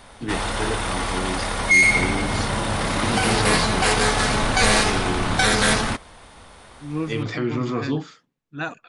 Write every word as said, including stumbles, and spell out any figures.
بيختلف عن فيروس فيروس ايه، بتحب جورج وسوف؟ لا